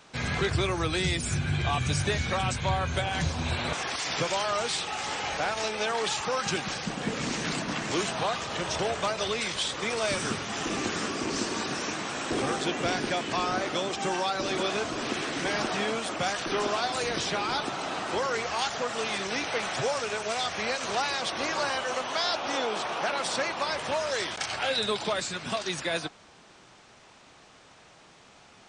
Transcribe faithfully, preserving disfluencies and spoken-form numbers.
Quick little release off the stick, crossbar back. Tavares battling there with Spurgeon. Loose puck controlled by the Leafs. Nylander turns it back up high, goes to Riley with it. Matthews back to Riley, a shot. Murray awkwardly leaping toward it. It went off the end glass. Nylander to Matthews, and a save by Fleury. There's no question about these guys.